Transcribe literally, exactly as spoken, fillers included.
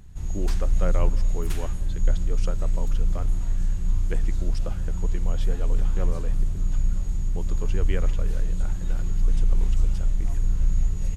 kuusta tai rauduskoivua sekä jossain tapauksessa jotain lehtikuusta ja kotimaisia jaloja, jaloja lehtipinta. Mutta tosiaan vieraslajeja ei enää, enää metsätaloudessa metsään viljellä.